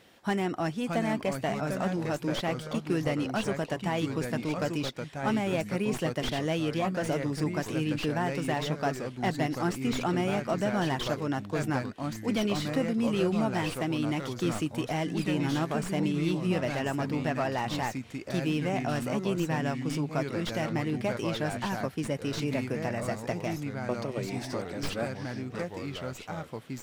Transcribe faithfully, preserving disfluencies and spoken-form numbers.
hanem a héten elkezdte az adóhatóság kiküldeni azokat a tájékoztatókat is, amelyek részletesen leírják az adózókat érintő változásokat, ebben azt is, amelyek a bevallásra vonatkoznak. Ugyanis több millió magánszemélynek készíti el idén a NAV a személyi jövedelemadó bevallását, kivéve az egyéni vállalkozókat, őstermelőket és az áfa fizetésére kötelezetteket.